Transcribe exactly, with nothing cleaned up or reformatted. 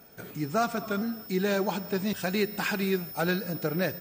إضافة إلى واحد وثلاثين خلية تحريض على الإنترنت.